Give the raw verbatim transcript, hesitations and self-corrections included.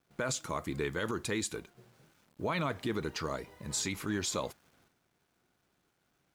Best coffee they've ever tasted. Why not give it a try and see for yourself?